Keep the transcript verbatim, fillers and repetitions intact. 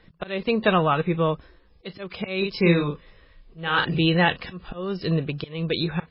But I think that a lot of people, it's okay to not be that composed in the beginning, but you have